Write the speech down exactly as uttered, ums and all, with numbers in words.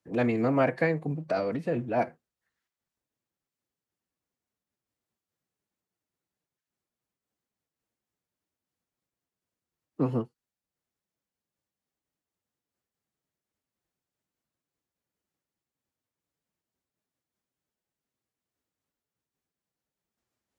La misma marca en computador y celular. Ujú.